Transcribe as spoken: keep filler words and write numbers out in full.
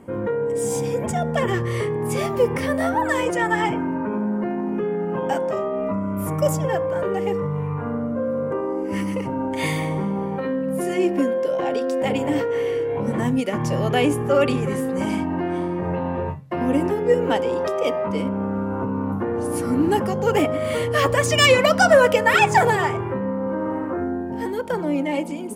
死んじゃったら全部叶わないじゃない。あと少しだったんだよ。随分とありきたりなお涙ちょうだいストーリーですね。俺の分まで生きてって、そんなことで私が喜ぶわけないじゃない。あなたのいない人生